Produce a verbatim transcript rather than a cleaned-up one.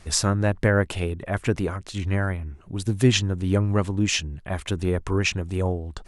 On that barricade after the octogenarian was the vision of the young revolution after the apparition of the old.